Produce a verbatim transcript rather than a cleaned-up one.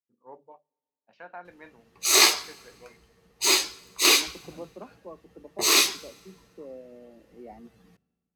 من أوروبا عشان أتعلّم منهم، حاسسها هتفرق برضه. أنا كنت بصراحة كنت بافكّر في تأسيس يعني